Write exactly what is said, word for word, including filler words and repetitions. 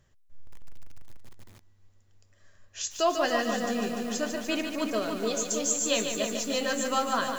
что подожди что ты перепутала мне сейчас семь я точнее назвала